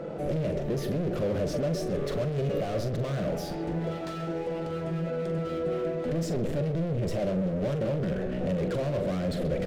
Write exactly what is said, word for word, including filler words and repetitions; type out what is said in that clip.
And this vehicle has less than twenty-eight thousand miles. This Infiniti has had only one owner, and it qualifies for the